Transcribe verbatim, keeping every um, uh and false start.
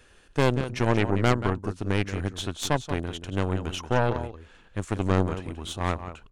Then Johnny remembered that the Major had said something as to knowing Miss Crawley, and for the moment he was silent.